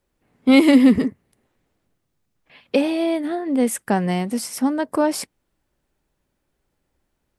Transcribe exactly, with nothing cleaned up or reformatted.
えー、なんですかね。私そんな詳し